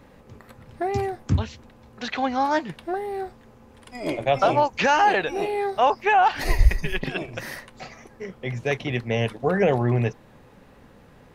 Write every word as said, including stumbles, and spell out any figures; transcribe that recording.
What? What is going on? Oh god! Oh god! Executive manager, we're gonna ruin this.